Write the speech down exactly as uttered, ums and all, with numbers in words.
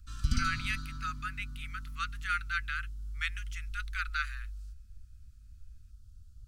ਪੁਰਾਣੀਆਂ ਕਿਤਾਬਾਂ ਦੀ ਕੀਮਤ ਵੱਧ ਜਾਣ ਦਾ ਡਰ ਮੈਨੂੰ ਚਿੰਤਤ ਕਰਦਾ ਹੈ।